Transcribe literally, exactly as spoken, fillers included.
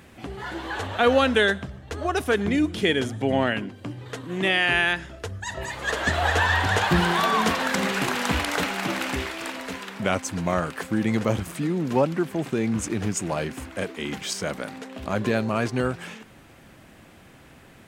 I wonder, what if a new kid is born? Nah. That's Mark reading about a few wonderful things in his life at age seven. I'm Dan Meisner.